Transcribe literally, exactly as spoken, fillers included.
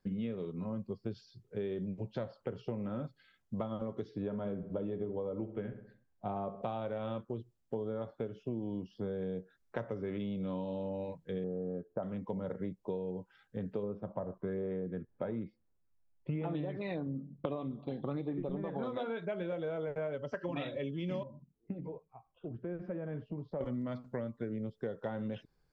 viñedos, ¿no? Entonces, eh, muchas personas van a lo que se llama el Valle de Guadalupe uh, para, pues, poder hacer sus eh, catas de vino, eh, también comer rico en toda esa parte del país. ¿Tienes... Ah, mira que... Perdón, perdón que te interrumpa. No, dale, dale, dale, dale, dale. Pasa que, bueno, el vino... Ustedes allá en el sur saben más probablemente de vinos que acá en México.